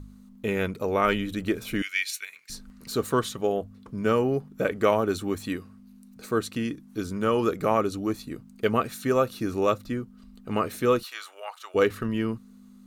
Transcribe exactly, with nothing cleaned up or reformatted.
and allow you to get through these things. So first of all, know that God is with you. The first key is know that God is with you. It might feel like He has left you. It might feel like He has walked away from you.